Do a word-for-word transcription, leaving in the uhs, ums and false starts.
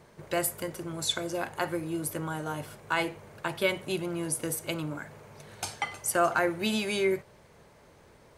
best tinted moisturizer I ever used in my life. I, I can't even use this anymore. So I really, really